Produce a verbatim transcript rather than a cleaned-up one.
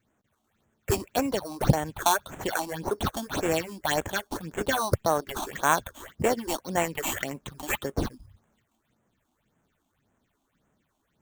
Den Änderungsantrag für einen substanziellen Beitrag zum Wiederaufbau des Irak werden wir uneingeschränkt unterstützen.